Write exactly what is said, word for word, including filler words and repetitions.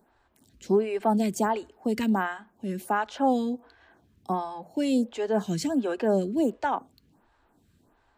厨余放在家里会干嘛？会发臭，呃，会觉得好像有一个味道。